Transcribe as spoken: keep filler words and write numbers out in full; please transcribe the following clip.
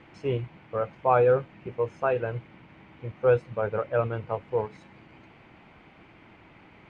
See, for a fire, he fell silent, impressed by their elemental force.